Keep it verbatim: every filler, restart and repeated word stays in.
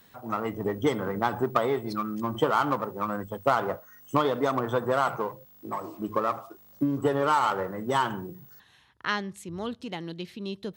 una legge del genere, in altri paesi non, non ce l'hanno perché non è necessaria. Noi abbiamo esagerato, noi dico la, in generale negli anni. Anzi, molti l'hanno definito